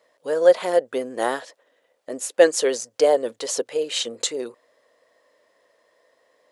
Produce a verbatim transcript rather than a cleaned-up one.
Well, it had been that, and Spencer's den of dissipation, too.